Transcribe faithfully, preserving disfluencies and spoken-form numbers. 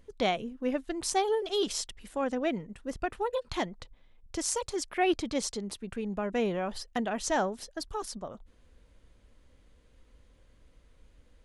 day we have been sailing east before the wind with but one intent, to set as great a distance between Barbados and ourselves as possible.